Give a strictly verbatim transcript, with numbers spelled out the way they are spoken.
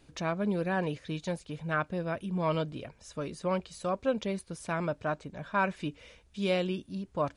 Učavanju ranih hrišćanskih napeva i monodija. Svoj zvonki sopran često sama prati na harfi, vijeli i portabilnoj